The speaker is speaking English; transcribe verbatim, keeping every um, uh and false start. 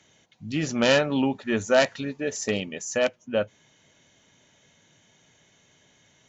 These men looked exactly the same, except that